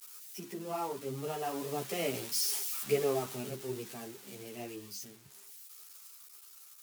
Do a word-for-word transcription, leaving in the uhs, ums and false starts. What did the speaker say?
titulu hau denbora labur batez Genovako Errepublikan erabili zen.